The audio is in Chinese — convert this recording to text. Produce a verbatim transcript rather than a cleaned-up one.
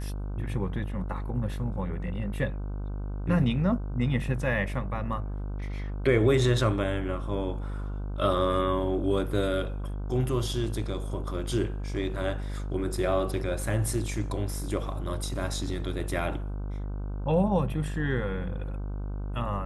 就是我对这种打工的生活有点厌倦。那您呢？您也是在上班吗？对，我也是在上班，然后，呃，我的工作是这个混合制，所以他我们只要这个三次去公司就好，然后其他时间都在家里。哦，就是，啊、